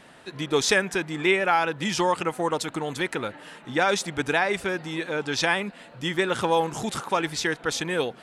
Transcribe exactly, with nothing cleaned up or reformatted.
Die docenten, die leraren, die zorgen ervoor dat we kunnen ontwikkelen. Juist die bedrijven die uh, er zijn, die willen gewoon goed gekwalificeerd personeel.